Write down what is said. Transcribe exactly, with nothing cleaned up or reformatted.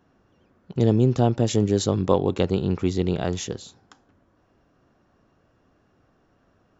In the meantime, passengers on board were getting increasingly anxious.